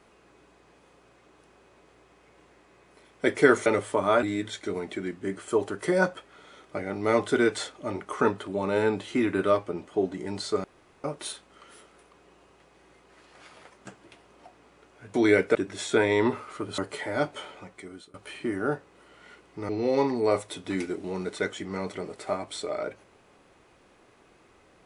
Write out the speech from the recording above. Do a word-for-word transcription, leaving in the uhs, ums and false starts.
I carefully identified leads going to the big filter cap. I unmounted it, uncrimped one end, heated it up, and pulled the inside out. I believe I did the same for the cap. That goes up here. Now one left to do, that one that's actually mounted on the top side.